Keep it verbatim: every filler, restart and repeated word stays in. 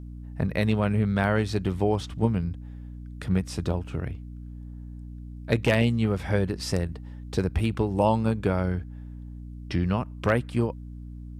and anyone who marries a divorced woman commits adultery. Again you have heard it said to the people long ago, 'Do not break your